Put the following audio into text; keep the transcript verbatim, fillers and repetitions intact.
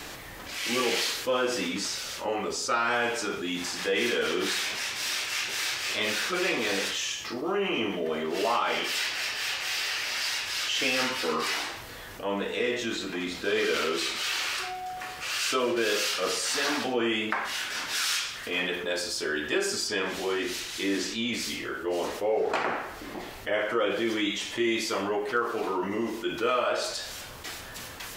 little fuzzies on the sides of these dados and putting an extremely light chamfer on the edges of these dados so that assembly and, if necessary, disassembly is easier going forward. After I do each piece, I'm real careful to remove the dust